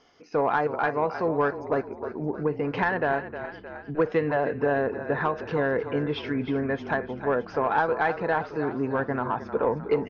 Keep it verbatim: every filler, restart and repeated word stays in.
So I've I've also worked like w within Canada, within the, the the healthcare industry doing this type of work. So I I could absolutely work in a hospital in